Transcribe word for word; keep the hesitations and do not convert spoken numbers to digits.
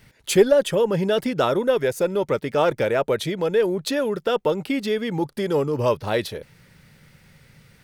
છેલ્લા છ મહિનાથી દારૂના વ્યસનનો પ્રતિકાર કર્યા પછી મને ઊંચે ઉડતા પંખી જેવી મુક્તિનો અનુભવ થાય છે.